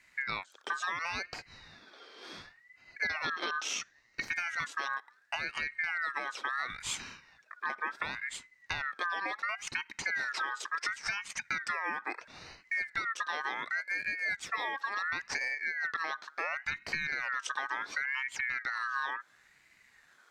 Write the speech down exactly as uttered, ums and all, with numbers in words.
Because I like elements, if there's a thing, I like animal friends, animal friends, um, but they're not plastic teenagers, which is just adorable. You've been together, it's rather limited, you'd like a big teenager together, so it's in the